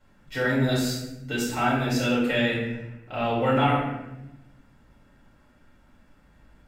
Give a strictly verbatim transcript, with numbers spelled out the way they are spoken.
During this this time, they said, okay, uh, we're not